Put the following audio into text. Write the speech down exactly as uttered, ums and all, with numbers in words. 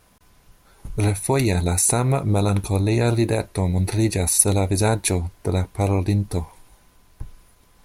Refoje la sama melankolia rideto montriĝas sur la vizaĝo de la parolinto.